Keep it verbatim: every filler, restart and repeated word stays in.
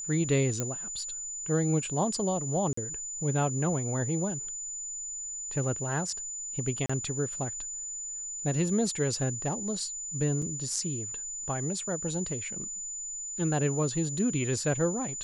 Three days elapsed, during which Launcelot wandered without knowing where he went, till at last he began to reflect that his mistress had doubtless been deceived by misrepresentation, and that it was his duty to set her right.